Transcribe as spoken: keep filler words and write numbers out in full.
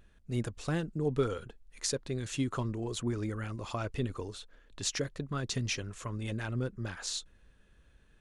Neither plant nor bird, excepting a few condors wheeling around the higher pinnacles, distracted my attention from the inanimate mass.